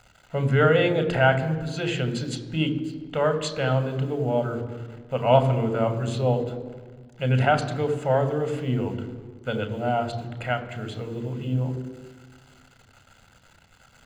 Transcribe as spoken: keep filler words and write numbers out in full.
From varying attacking positions, its beak darts down into the water, but often without result, and it has to go farther afield. Then at last it captures a little eel.